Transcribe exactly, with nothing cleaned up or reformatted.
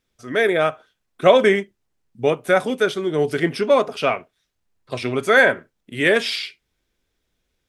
מניה, קודי, בוא תצא החוצה, יש לנו גם צריכים תשובות עכשיו. חשוב לציין, יש